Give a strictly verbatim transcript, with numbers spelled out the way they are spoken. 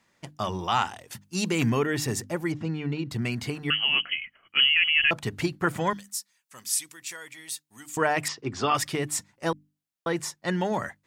alive. eBay Motors has everything you need to maintain your up to peak performance, from superchargers, roof racks, exhaust kits, L E D lights, and more.